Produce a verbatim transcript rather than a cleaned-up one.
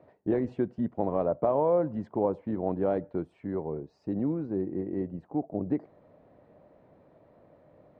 Éric Ciotti prendra la parole, discours à suivre en direct sur CNews et, et, et discours qu'on déclenche.